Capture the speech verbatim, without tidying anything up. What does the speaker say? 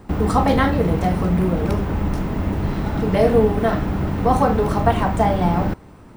ดูเข้าไปนั่งอยู่ในใจคนดูเหรอลูกถึงได้รู้น่ะว่าคนดูเขาประทับใจแล้ว